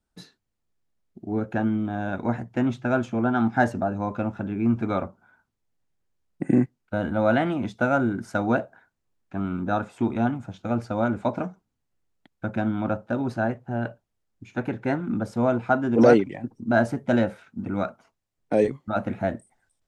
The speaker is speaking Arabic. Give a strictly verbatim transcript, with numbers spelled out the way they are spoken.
وكان آه، واحد تاني اشتغل شغلانة محاسب عادي، هو كانوا خريجين تجارة. مم. فالأولاني اشتغل سواق، كان بيعرف يسوق يعني، فاشتغل سواق لفترة. فكان مرتبه ساعتها مش فاكر كام، بس هو لحد دلوقتي قليل يعني. بقى ستة آلاف دلوقتي في ايوه. الوقت الحالي.